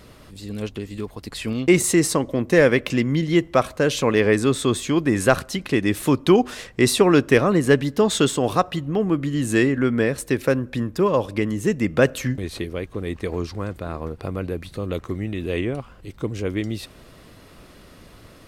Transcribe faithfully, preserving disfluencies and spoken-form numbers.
visionnage de vidéoprotection. Et c'est sans compter avec les milliers de partages sur les réseaux sociaux, des articles et des photos. Et sur le terrain, les habitants se sont rapidement mobilisés. Le maire Stéphane Pinto a organisé des battues. Mais c'est vrai qu'on a été rejoint par euh, pas mal d'habitants de la commune et d'ailleurs. Et comme j'avais mis